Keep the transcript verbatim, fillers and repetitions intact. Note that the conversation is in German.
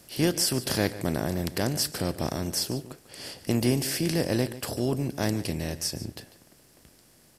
Hierzu trägt man einen Ganzkörperanzug, in den viele Elektroden eingenäht sind.